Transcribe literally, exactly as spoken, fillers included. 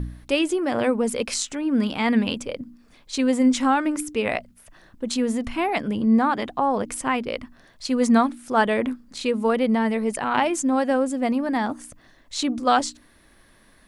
Daisy Miller was extremely animated. She was in charming spirits, but she was apparently not at all excited. She was not fluttered. She avoided neither his eyes nor those of anyone else. She blushed.